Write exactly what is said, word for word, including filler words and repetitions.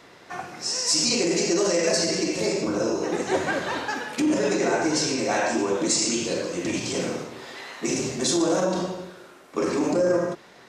Si tiene que elegir dos de clase, elige tres por la duda. Yo una vez me levanté así negativo, el pesimista, el pie izquierdo. ¿Viste? Me subo al auto porque un perro